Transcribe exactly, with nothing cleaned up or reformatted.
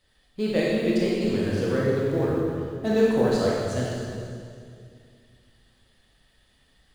He begged me to take you in as a regular boarder, and of course I consented.